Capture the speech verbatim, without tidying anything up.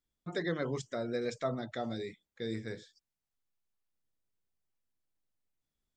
Que me gusta, el del stand-up comedy, ¿qué dices?